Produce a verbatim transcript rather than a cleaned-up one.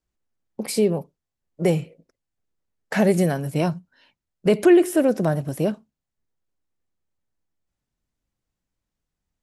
혹시 뭐, 네, 가리진 않으세요? 넷플릭스로도 많이 보세요?